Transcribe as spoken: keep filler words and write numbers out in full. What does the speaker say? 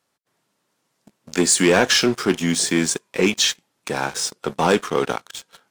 This reaction produces H gas, a byproduct